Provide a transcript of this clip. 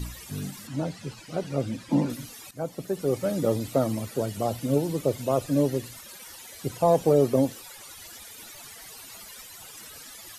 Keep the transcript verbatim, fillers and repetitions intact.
And that's just, that doesn't, that particular thing doesn't sound much like bossa nova, because bossa nova, the guitar players don't